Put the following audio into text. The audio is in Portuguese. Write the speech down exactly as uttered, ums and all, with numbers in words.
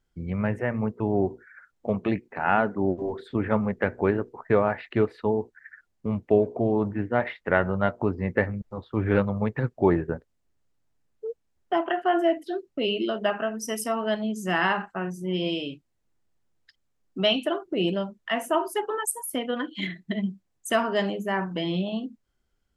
E, mas é muito complicado, suja muita coisa, porque eu acho que eu sou um pouco desastrado na cozinha, termino sujando muita coisa. Dá para fazer tranquilo, dá para você se organizar, fazer bem tranquilo. É só você começar cedo, né? Se organizar bem